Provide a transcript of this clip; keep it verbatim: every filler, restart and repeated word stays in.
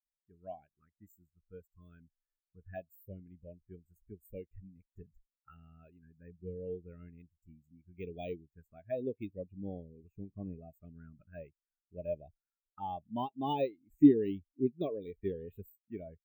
you're right. Like, this is the first time we've had so many Bond films that feel so connected. Uh, you know, they were all their own entities, and you could get away with just like, hey, look, he's Roger Moore. It was Sean Connery last time around, but hey, whatever. Uh, my my theory, well, it's not really a theory, it's just, you know,